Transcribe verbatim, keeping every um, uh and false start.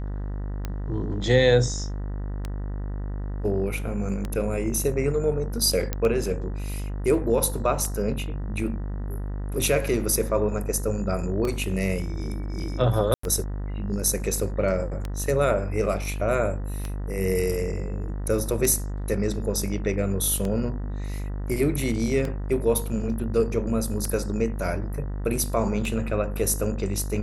um jazz. Poxa, mano, então aí você veio no momento certo. Por exemplo, eu gosto bastante de. Já que você falou na questão da noite, né? E, e Aham. você tá indo nessa questão para, sei lá, relaxar, é, então talvez até mesmo conseguir pegar no sono. Eu diria, eu gosto muito do- de algumas músicas do Metallica, principalmente naquela questão que eles têm